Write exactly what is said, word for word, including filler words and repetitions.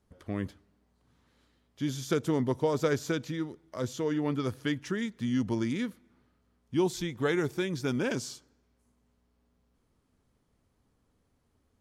point. Jesus said to him, because I said to you, I saw you under the fig tree, do you believe? You'll see greater things than this.